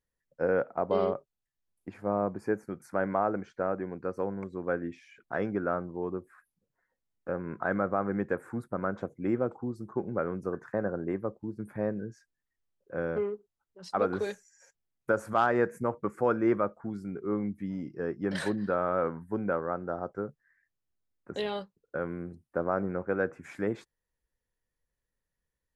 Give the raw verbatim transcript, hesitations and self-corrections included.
Äh, Mhm. aber ich war bis jetzt nur zweimal im Stadion und das auch nur so, weil ich eingeladen wurde. Ähm, einmal waren wir mit der Fußballmannschaft Leverkusen gucken, weil unsere Trainerin Leverkusen-Fan ist. Äh, Mhm. Das ist aber aber cool. das, das war jetzt noch bevor Leverkusen irgendwie äh, ihren Wunder, Wunderrun da hatte. Das, Ja. ähm, da waren die noch relativ schlecht.